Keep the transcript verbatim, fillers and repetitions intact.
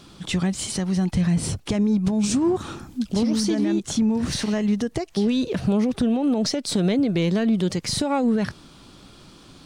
culturelle si ça vous intéresse. Camille, bonjour. Bonjour Sylvie. Tu nous donnes un petit mot sur la ludothèque ? Oui, bonjour tout le monde. Donc cette semaine, eh bien, la ludothèque sera ouverte